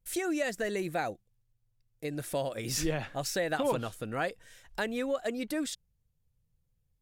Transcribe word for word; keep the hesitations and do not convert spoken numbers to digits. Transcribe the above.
Few years they leave out in the forties. Yeah. I'll say that for nothing, right? And you and you do